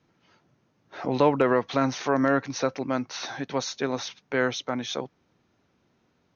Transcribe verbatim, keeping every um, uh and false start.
Although there were plans for American settlement, it was still a spare Spanish outpost.